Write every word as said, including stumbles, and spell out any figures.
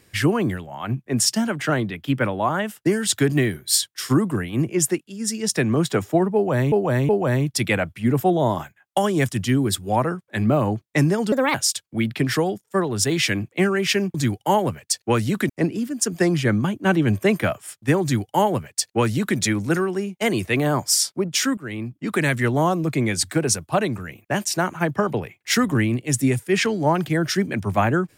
enjoying your lawn instead of trying to keep it alive? There's good news. TruGreen is the easiest and most affordable way, way, way to get a beautiful lawn. All you have to do is water and mow, and they'll do the rest. Weed control, fertilization, aeration, will do all of it. Well, you can, and even some things you might not even think of. They'll do all of it. Well, you can do literally anything else. With TruGreen, you can have your lawn looking as good as a putting green. That's not hyperbole. TruGreen is the official lawn care treatment provider